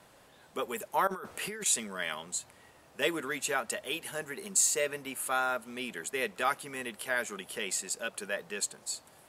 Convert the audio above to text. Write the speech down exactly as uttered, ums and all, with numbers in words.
But with armor-piercing rounds, they would reach out to eight hundred seventy-five meters. They had documented casualty cases up to that distance.